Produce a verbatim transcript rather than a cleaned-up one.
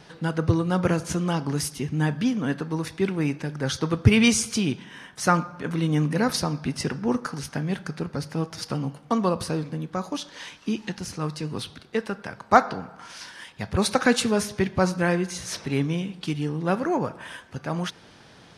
Надо было набраться наглости на «би», но это было впервые тогда, чтобы привезти в, Санкт... в Ленинград, в Санкт-Петербург холостомер, который поставил автостанок. Он был абсолютно не похож, и это, слава тебе, Господи. Это так. Потом. Я просто хочу вас теперь поздравить с премией Кирилла Лаврова, потому что